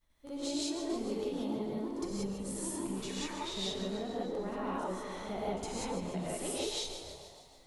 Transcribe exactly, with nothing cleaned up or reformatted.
Then she shifted again and looked at me with a sudden contraction of the brows that told me sensation.